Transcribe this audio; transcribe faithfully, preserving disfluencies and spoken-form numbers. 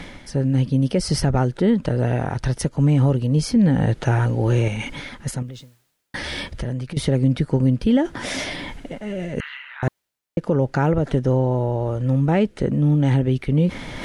Nahikinik ez zabaltu, eta atratzeko mehen hor genizen, eta goe asamble general. Eta handik usera guntuko guntila. Eko lokal bat edo nunbait, nun ehelbeikunik.